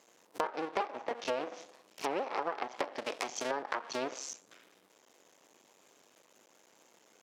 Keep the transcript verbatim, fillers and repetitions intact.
But if that is the case, can we ever expect to be excellent artists?